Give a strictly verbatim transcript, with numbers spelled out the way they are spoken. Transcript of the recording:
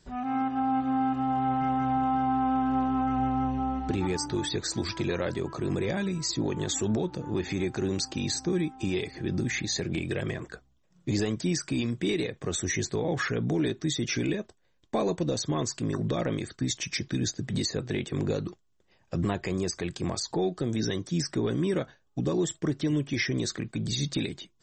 Приветствую всех слушателей радио Крым Реалии. Сегодня суббота, в эфире «Крымские истории», и я их ведущий Сергей Громенко. Византийская империя, просуществовавшая более тысячи лет, пала под османскими ударами в тысяча четыреста пятьдесят третьем году. Однако нескольким осколкам византийского мира удалось протянуть еще несколько десятилетий.